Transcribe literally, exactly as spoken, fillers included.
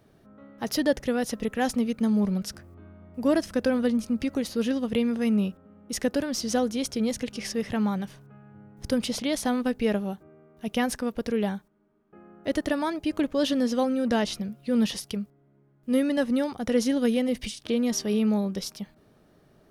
Отсюда открывается прекрасный вид на Мурманск. Город, в котором Валентин Пикуль служил во время войны и с которым связал действие нескольких своих романов, в том числе самого первого – «Океанского патруля». Этот роман Пикуль позже назвал неудачным, юношеским, но именно в нем отразил военные впечатления своей молодости.